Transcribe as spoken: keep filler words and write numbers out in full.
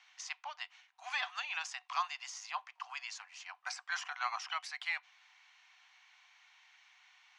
C'est pas de... Gouverner, là, c'est de prendre des décisions puis de trouver des solutions. Ben, c'est plus que de l'horoscope, c'est qu'il